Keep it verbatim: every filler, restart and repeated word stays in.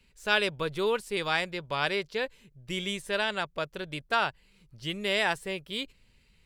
साढ़े बेजोड़ सेवाएं दे बारे च दिली सराह्‌ना पत्र दित्ता जि'न्नै असें गी